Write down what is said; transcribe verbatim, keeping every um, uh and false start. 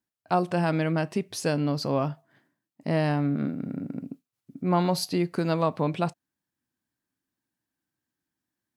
allt det här med de här tipsen och så. Eh, man måste ju kunna vara på en plats.